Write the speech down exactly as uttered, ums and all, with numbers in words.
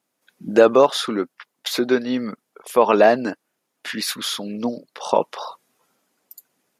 D'abord sous le pseudonyme Forlane, puis sous son nom propre.